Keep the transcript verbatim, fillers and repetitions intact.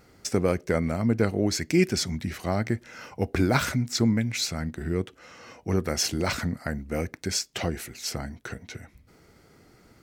Werk Der Name der Rose geht es um die Frage, ob Lachen zum Menschsein gehört oder das Lachen ein Werk des Teufels sein könnte.